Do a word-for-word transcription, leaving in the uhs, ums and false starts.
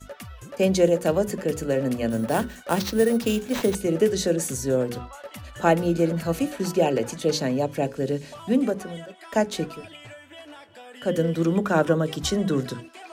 Tencere tava tıkırtılarının yanında aşçıların keyifli sesleri de dışarı sızıyordu. Palmiyelerin hafif rüzgarla titreşen yaprakları gün batımında dikkat çekiyor. Kadın durumu kavramak için durdu.